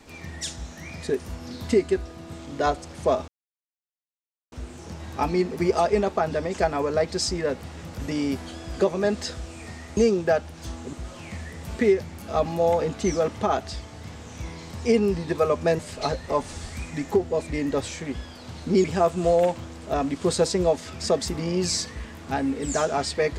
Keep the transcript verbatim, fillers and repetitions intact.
to take it that far. I mean, we are in a pandemic, and I would like to see that the government that play a more integral part in the development of the scope of the industry. We have more um, the processing of subsidies, and in that aspect